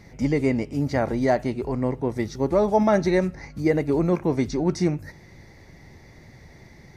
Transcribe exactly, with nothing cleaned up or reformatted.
dile ke ne-injury yakhe ke uNurkovic. Kodwa ke manje ke yena ke uNurkovic uthi